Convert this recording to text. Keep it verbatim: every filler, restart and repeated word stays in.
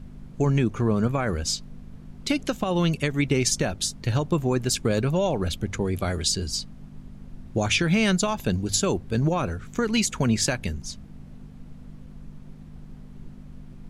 or new coronavirus. Take the following everyday steps to help avoid the spread of all respiratory viruses. Wash your hands often with soap and water for at least twenty seconds.